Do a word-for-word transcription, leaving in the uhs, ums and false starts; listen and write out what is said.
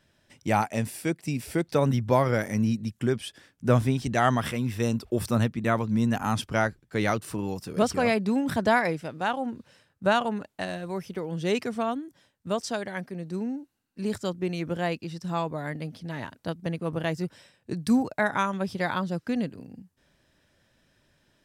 Ja, en fuck, die, fuck dan die barren en die, die clubs. Dan vind je daar maar geen vent. Of dan heb je daar wat minder aanspraak. Kan jou het verrotten. Wat kan wel? jij doen? Ga daar even. Waarom, waarom uh, word je er onzeker van? Wat zou je eraan kunnen doen? Ligt dat binnen je bereik? Is het haalbaar? En denk je, nou ja, dat ben ik wel bereid te doen. Doe eraan wat je eraan zou kunnen doen.